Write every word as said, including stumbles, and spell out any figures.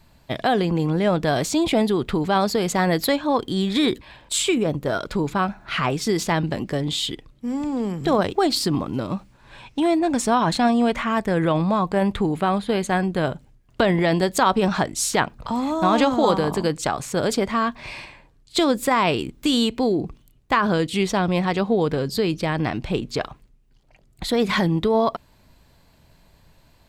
二零零六的新选组土方岁三的最后一日，去演的土方还是山本耕史。嗯，对，为什么呢？因为那个时候好像因为他的容貌跟土方岁三的本人的照片很像，哦，然后就获得这个角色，而且他就在第一部大河剧上面，他就获得最佳男配角，所以很多